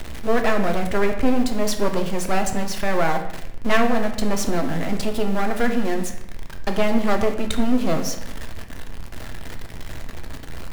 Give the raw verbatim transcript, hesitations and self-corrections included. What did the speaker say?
Lord Elmwood, after repeating to Miss Woodley his last night's farewell, now went up to Miss Milner, and taking one of her hands, again held it between his,